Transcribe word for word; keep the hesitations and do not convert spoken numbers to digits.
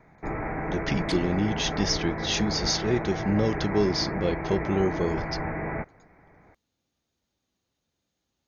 The people in each district choose a slate of notables by popular vote.